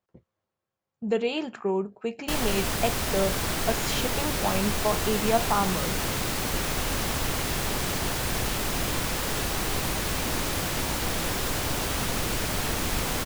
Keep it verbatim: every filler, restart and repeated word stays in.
The railroad quickly made Ector a shipping point for area farmers.